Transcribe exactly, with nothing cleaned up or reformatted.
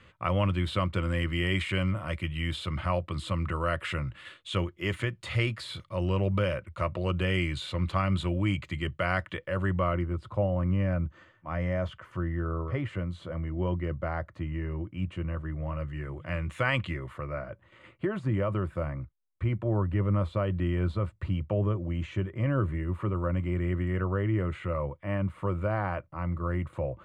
I want to do something in aviation. I could use some help and some direction. So if it takes a little bit, a couple of days, sometimes a week to get back to everybody that's calling in, I ask for your patience, and we will get back to you, each and every one of you. And thank you for that. Here's the other thing. People were giving us ideas of people that we should interview for the Renegade Aviator radio show. And for that, I'm grateful.